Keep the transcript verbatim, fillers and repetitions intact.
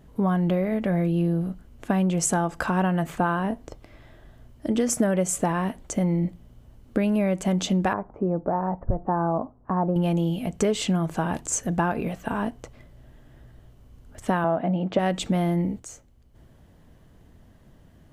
wandered or you find yourself caught on a thought, just notice that and bring your attention back to your breath without adding any additional thoughts about your thought, without any judgment.